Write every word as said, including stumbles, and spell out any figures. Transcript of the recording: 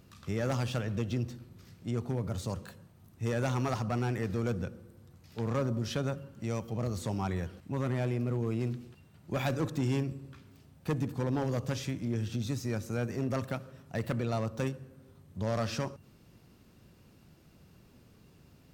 hay-adaha sharci dejinta iyo kuwa garsoorka hay-adaha madax bannaan ee dowladda ururada bulshada iyo khubarada Soomaaliyeed mudanayaal iyo marwooyin waxaad ogtihiin kadib kulamo wada tashi iyo heshiisyo siyaasadeed in dalka ay ka bilaabatay doorasho